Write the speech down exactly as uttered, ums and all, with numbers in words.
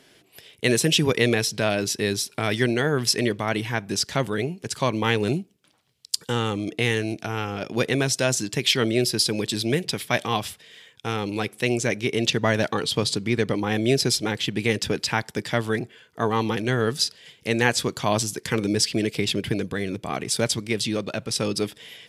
And essentially what M S does is uh, your nerves in your body have this covering. It's called myelin. Um, and uh, what M S does is it takes your immune system, which is meant to fight off um, like things that get into your body that aren't supposed to be there. But my immune system actually began to attack the covering around my nerves. And that's what causes the kind of the miscommunication between the brain and the body. So that's what gives you the episodes of